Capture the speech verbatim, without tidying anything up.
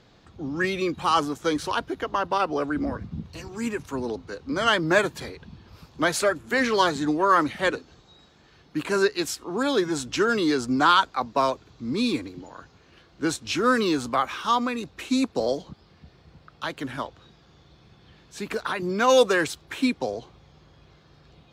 reading positive things. So I pick up my Bible every morning and read it for a little bit. And then I meditate. And I start visualizing where I'm headed. Because it's really, this journey is not about me anymore. This journey is about how many people I can help. See, 'cause I know there's people